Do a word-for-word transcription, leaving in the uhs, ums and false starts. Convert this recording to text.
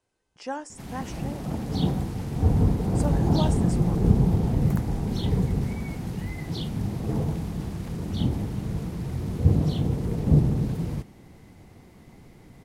Just that straightforward. So who was this woman?